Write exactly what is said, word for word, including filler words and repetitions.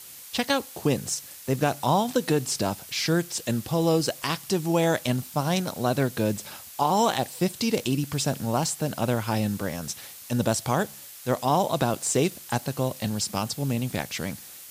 Check out Quince. They've got all the good stuff, shirts and polos, activewear, and fine leather goods, all at fifty to eighty percent less than other high-end brands. And the best part? They're all about safe, ethical, and responsible manufacturing.